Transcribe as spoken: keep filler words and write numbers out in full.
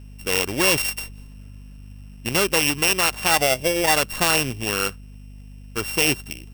So it will... You know, though, you may not have a whole lot of time here for safety.